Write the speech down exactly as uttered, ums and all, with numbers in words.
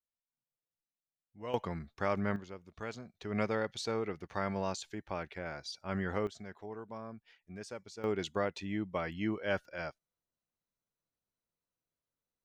Welcome, proud members of the present, to another episode of the Primalosophy Podcast. I'm your host, Nick Holderbaum, and this episode is brought to you by U F F.